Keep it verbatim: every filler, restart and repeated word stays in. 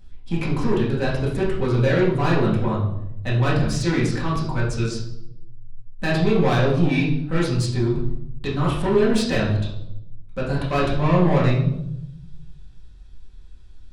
He concluded that the fit was a very violent one, and might have serious consequences. That meanwhile he, Herzenstube, did not fully understand it, but that by tomorrow morning